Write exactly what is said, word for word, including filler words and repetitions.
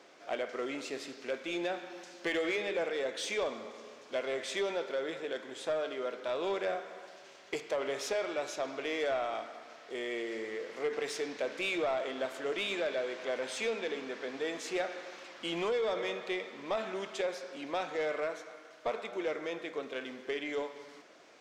a la provincia cisplatina, pero viene la reacción, la reacción a través de la Cruzada Libertadora, establecer la asamblea eh, representativa en la Florida, la declaración de la independencia y nuevamente más luchas y más guerras, particularmente contra el imperio